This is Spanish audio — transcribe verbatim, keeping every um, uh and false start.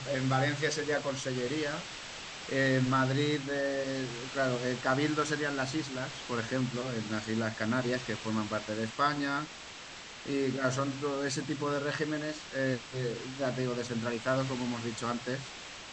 en Valencia sería Consellería, en Madrid, eh, claro, el Cabildo serían las islas, por ejemplo, en las Islas Canarias, que forman parte de España, y claro, son todo ese tipo de regímenes, eh, eh, ya te digo, descentralizados, como hemos dicho antes,